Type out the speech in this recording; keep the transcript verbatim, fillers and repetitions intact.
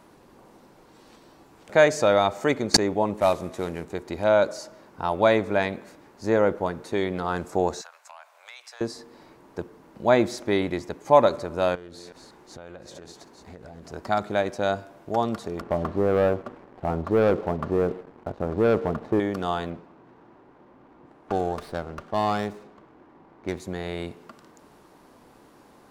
Okay, so our frequency one thousand two hundred fifty hertz, our wavelength zero point two nine four seven five meters. The wave speed is the product of those. So let's just hit that into the calculator. one two five zero times zero point zero, uh, sorry, zero point two nine four seven five gives me